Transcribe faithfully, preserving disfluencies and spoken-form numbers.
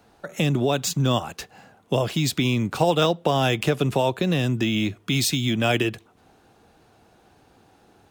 and what's not. Well, he's being called out by Kevin Falcon and the B C United